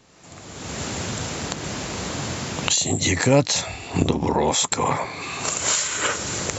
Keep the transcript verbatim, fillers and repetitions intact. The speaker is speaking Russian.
синдикат дубровского.